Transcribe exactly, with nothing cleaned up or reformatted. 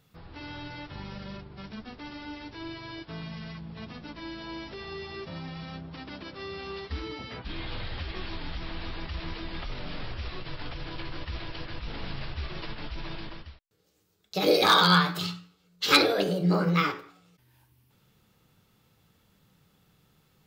Glad Halloween-månad!